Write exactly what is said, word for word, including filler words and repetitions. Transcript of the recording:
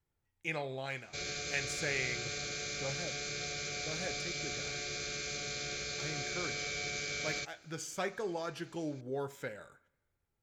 in a lineup and saying, go ahead, go ahead, take your guy. I encourage it. Like, I, the psychological warfare